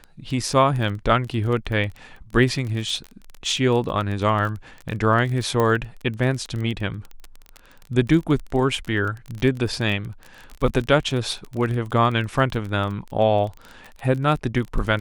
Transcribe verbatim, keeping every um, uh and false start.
he saw him, Don Quixote, bracing his shield on his arm, and drawing his sword, advanced to meet him. The Duke with boar spear did the same, but the Duchess would have gone in front of them all, had not the Duke prevented